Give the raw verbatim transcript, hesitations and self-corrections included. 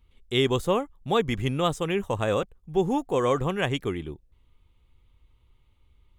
এই বছৰ মই বিভিন্ন আঁচনিৰ সহায়ত বহু কৰৰ ধন ৰাহি কৰিলোঁ।